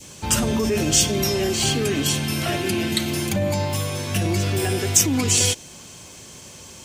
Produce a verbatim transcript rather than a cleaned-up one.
천구백이십육 년 시월 이십팔 일 경상남도 충무시